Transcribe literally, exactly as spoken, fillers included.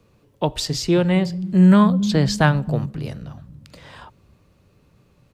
obsesiones no se están cumpliendo.